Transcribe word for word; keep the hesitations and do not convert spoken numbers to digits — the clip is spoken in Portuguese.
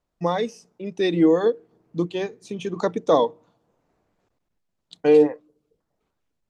mais interior do que sentido capital. É,